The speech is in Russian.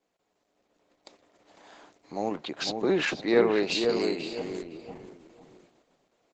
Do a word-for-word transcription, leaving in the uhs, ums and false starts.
мультик вспыш первые серии